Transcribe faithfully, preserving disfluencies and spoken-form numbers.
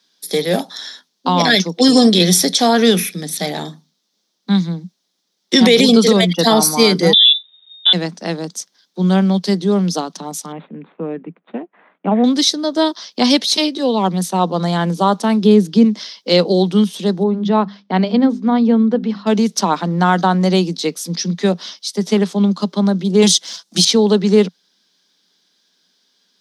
gösteriyor. A, Yani çok uygun iyi. gelirse çağırıyorsun mesela. Hı hı. Ya Uber'i burada da indirmeni önceden tavsiye vardı. ederim. Evet, evet. Bunları not ediyorum zaten sen şimdi söyledikçe. Ya onun dışında da ya hep şey diyorlar mesela bana, yani zaten gezgin e, olduğun süre boyunca yani en azından yanında bir harita, hani nereden nereye gideceksin, çünkü işte telefonum kapanabilir, bir şey olabilir.